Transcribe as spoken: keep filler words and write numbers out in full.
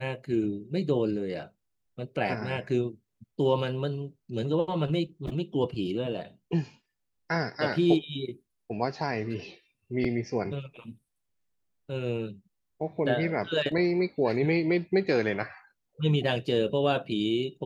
มากคือไม่โดนเลยอ่ะมันแปลอ่กมากคือาตัวมันมันเหมือนกับว่ามันไม่มันไม่กลัวผีด้วยแหละอ่าอ่าแต่พี่ผมผมว่าใช่พี่มีมีส่วนเออเออเพราะคนแต่ที่แบบก็เลยไม่ไม่กลัวนี่ไม่ไม่ไม่เจอเลยนะไม่มีทางเจอเพราะว่าผีป